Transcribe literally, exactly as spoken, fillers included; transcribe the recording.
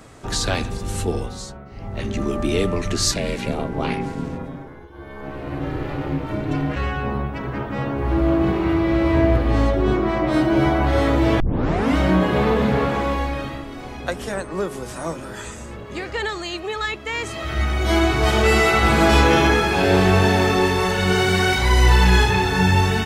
side of the Force, and you will be able to save your wife. I can't live without her. You're gonna leave me like this?